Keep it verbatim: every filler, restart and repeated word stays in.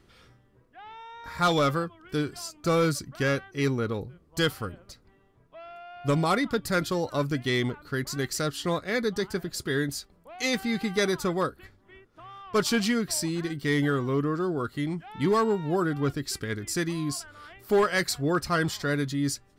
However, this does get a little different. The modding potential of the game creates an exceptional and addictive experience if you can get it to work. But should you exceed in getting your load order working, you are rewarded with expanded cities, four X wartime strategies,